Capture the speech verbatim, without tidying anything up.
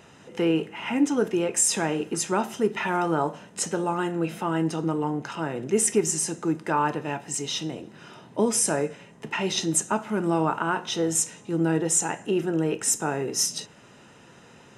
The handle of the X-ray is roughly parallel to the line we find on the long cone. This gives us a good guide of our positioning. Also, the patient's upper and lower arches, you'll notice, are evenly exposed.